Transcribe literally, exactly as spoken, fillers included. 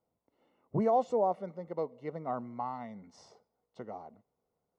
We also often think about giving our minds to God.